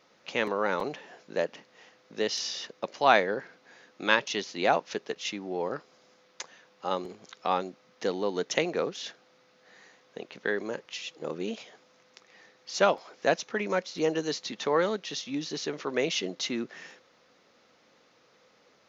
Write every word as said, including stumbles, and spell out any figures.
cam around that this applier matches the outfit that she wore um, on the Lola Tangos. Thank you very much, Novi. So that's pretty much the end of this tutorial. Just use this information to